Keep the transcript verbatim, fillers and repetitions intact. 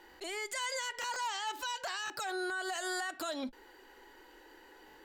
i janya kala fata kon no lella koñ